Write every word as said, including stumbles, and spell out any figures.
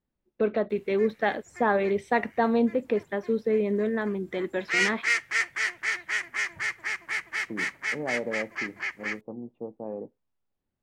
porque a ti te gusta saber exactamente qué está sucediendo en la mente del personaje. Sí, la verdad sí, me gusta mucho saber